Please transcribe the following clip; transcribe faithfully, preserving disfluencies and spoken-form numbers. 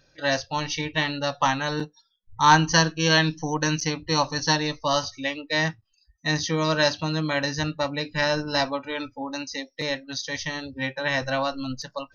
Response sheet and the final answer की and food and safety officer ये first link है। Institute of responsive medicine public health laboratory and food and safety administration greater Hyderabad municipal